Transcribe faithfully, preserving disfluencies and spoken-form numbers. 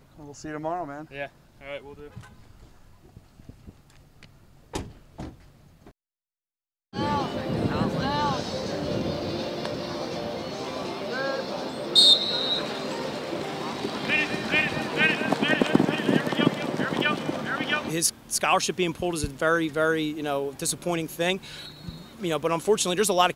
We'll see you tomorrow, man. Yeah. All right, we'll do. His scholarship being pulled is a very, very, you know, disappointing thing. You know, but unfortunately, there's a lot of